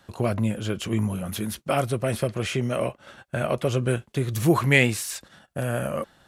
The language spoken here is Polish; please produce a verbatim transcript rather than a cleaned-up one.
dokładnie rzecz ujmując. Więc bardzo Państwa prosimy o, o to, żeby tych dwóch miejsc